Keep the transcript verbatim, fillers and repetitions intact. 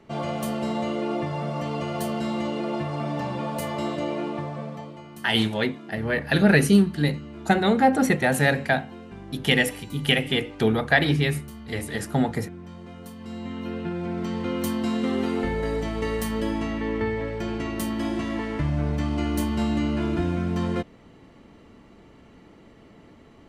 Ahí voy, ahí voy. Algo re simple. Cuando un gato se te acerca y quieres que- y quiere que tú lo acaricies, es, es como que se-